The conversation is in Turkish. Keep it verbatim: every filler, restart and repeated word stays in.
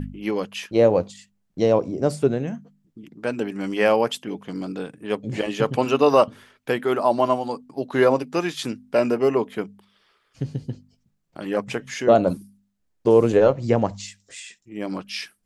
Yavaş. Yavaş. Ya, nasıl söyleniyor? Ben de bilmiyorum. Yavaş diye okuyorum ben de. Jap- Yani Japonca'da da pek öyle aman aman okuyamadıkları için ben de böyle okuyorum. Yani yapacak bir şey yok. Aynen. Doğru cevap yamaçmış. Yamaç.